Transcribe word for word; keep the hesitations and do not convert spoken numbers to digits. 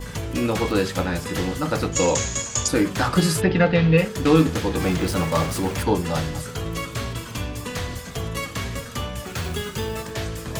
のことでしかないですけども、なんかちょっとそういう学術的な点でどういうことを勉強したのかすごく興味があります。